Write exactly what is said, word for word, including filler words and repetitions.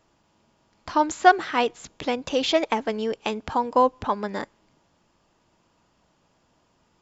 Thomson Heights Plantation Avenue and Punggol Promenade